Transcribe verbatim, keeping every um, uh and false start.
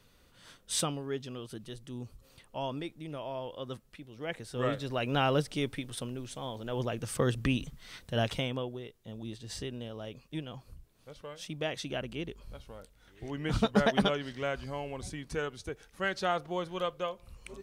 some originals that just do all make you know all other people's records. So right. it's just like, nah, let's give people some new songs. And that was like the first beat that I came up with, and we was just sitting there like, you know, that's right. She back, she got to get it. That's right. Well, we miss you back. We love you. We glad you're home. Want to see you tear up the stage. Franchise Boys, what up, though?